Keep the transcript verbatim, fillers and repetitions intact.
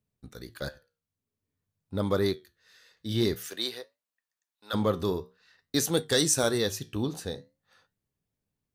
तरीका है। नंबर एक, ये फ्री है। नंबर दो, इसमें कई सारे ऐसे टूल्स हैं